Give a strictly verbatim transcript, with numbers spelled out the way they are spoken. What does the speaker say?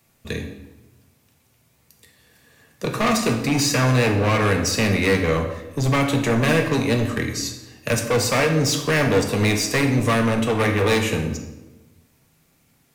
The cost of desalinated water in San Diego is about to dramatically increase as Poseidon scrambles to meet state environmental regulations